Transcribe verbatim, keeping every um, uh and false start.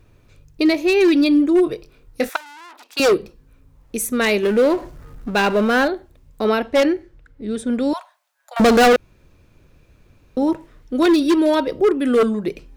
ina heewi ñenduuɓe e fannuuji keewɗi Ismaïla Lo Baaba Maal Omar Pène Youssou Ndour Coumba Gawlo ngoni yimooɓe ɓurɓe lollude